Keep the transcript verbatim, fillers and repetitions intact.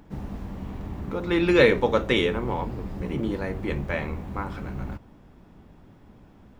ก็เรื่อยๆปกตินะหมอไม่ได้มีอะไรเปลี่ยนแปลงมากขนาดนั้น